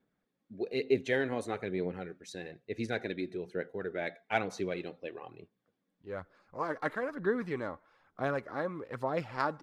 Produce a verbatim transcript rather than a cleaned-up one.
if Jaren Hall's not going to be one hundred percent, if he's not going to be a dual threat quarterback, I don't see why you don't play Romney. Yeah. Well, I, I kind of agree with you now. I like I'm if I had